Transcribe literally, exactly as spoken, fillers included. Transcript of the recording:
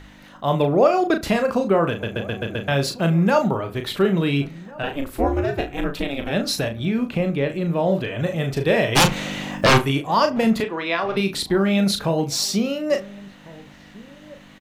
Um, the Royal Botanical Garden has a number of extremely uh, informative and entertaining events that you can get involved in. And today, uh, the augmented reality experience called Seeing